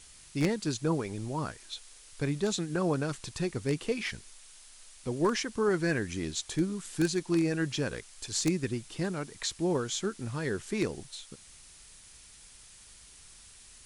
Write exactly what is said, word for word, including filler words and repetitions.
The ant is knowing and wise, but he doesn't know enough to take a vacation. The worshipper of energy is too physically energetic to see that he cannot explore certain higher fields.